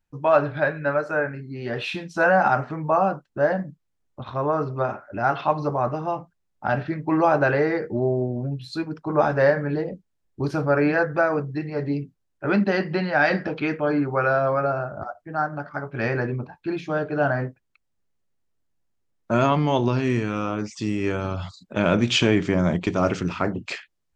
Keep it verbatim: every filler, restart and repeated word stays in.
بعض بقالنا مثلا يجي عشرين سنة عارفين بعض، فاهم؟ خلاص بقى العيال حافظة بعضها، عارفين كل واحد على ايه ومصيبة كل واحد هيعمل ايه، وسفريات بقى والدنيا دي. طب انت ايه الدنيا، عيلتك ايه طيب؟ ولا ولا عارفين عنك حاجة في العيلة دي؟ ما تحكي لي شوية كده عن عيلتك. آه يا عم والله، آه، عيلتي، آه، آه، اديك شايف يعني، اكيد عارف الحاج.